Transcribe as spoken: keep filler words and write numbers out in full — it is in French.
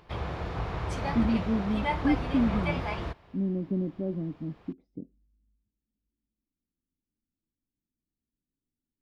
Mais ne connaît pas un succès.